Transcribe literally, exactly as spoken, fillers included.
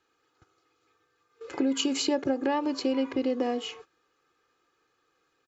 включи все программы телепередач